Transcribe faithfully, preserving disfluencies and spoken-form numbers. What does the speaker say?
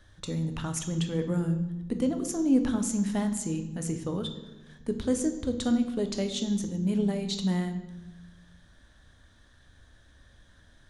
during the past winter at Rome, but then it was only a passing fancy, as he thought, the pleasant platonic flirtations of a middle-aged man.